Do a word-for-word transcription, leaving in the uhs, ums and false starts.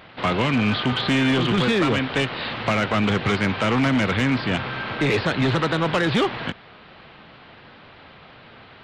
Pagón, un subsidio, ¿Un supuestamente subsidio? Para cuando se presentara una emergencia. ¿Y esa, ¿Y esa plata no apareció?